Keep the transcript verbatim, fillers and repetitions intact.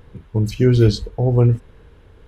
confuses often